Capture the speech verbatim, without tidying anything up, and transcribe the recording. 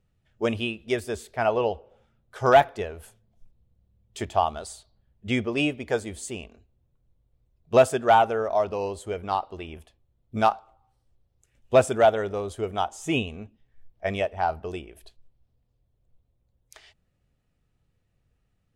when he gives this kind of little corrective to Thomas. Do you believe because you've seen? Blessed rather are those who have not believed, not blessed rather are those who have not seen and yet have believed.